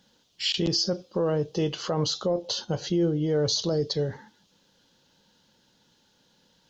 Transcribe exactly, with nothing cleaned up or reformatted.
She separated from Scott a few years later.